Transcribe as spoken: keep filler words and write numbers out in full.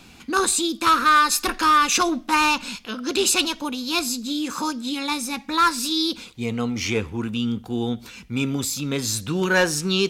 Nosí, tahá, strká, šoupe, když se někudy jezdí, chodí, leze, plazí. Jenomže, Hurvínku, my musíme zdůraznit,